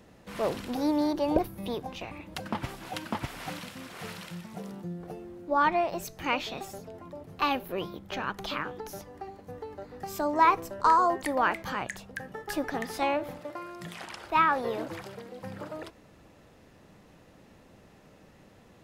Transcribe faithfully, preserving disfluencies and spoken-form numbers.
what we need in the future. Water is precious. Every drop counts. So let's all do our part to conserve, value,